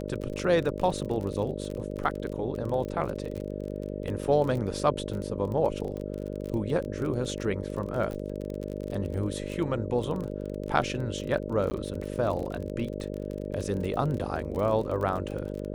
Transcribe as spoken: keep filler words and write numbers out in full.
to portray the possible results of practical immortality, informing the substance of a mortal, who yet drew her strength from earth, and in whose human bosom passions yet rose and fell and beat, as in the undying world around her,